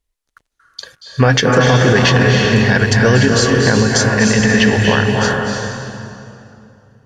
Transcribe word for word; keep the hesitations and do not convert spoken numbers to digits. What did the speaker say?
Much of the population inhabits villages, hamlets and individual farms.